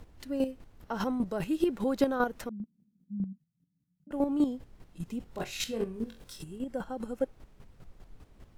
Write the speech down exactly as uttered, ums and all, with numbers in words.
त्वे अहं बहिः भोजनार्थं करोमि इति पश्यन् खेदः भवत्।